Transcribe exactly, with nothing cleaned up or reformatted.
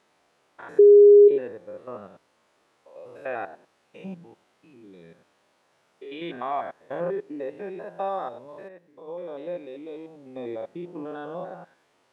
de personas. O sea, es imposible. Y no, de hecho ya estaba, no sé, hoy ayer leí un medio artículo, una nota